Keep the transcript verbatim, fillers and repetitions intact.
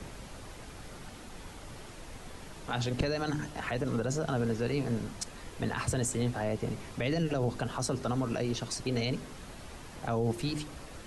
عشان كده دايما حياه المدرسه انا بالنسبه لي من من احسن السنين في حياتي يعني، بعيدا لو كان حصل تنمر لاي شخص فينا يعني، او في